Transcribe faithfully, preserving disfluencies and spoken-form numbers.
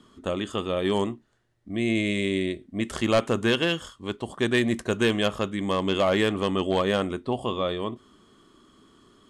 תהליך הרעיון מתחילת הדרך, ותוך כדי נתקדם יחד עם המראיין והמרואיין לתוך הרעיון.